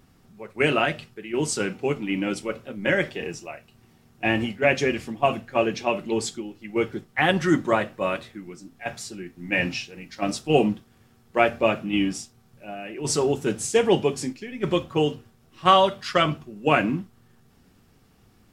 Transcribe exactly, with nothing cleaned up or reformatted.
what we're like, but he also importantly knows what America is like. And he graduated from Harvard College, Harvard Law School. He worked with Andrew Breitbart, who was an absolute mensch, and he transformed Breitbart News. Uh, he also authored several books, including a book called How Trump Won.